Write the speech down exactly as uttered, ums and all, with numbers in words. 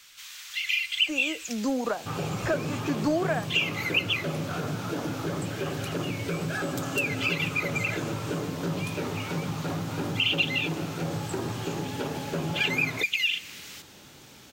Ты дура. Как же ты дура?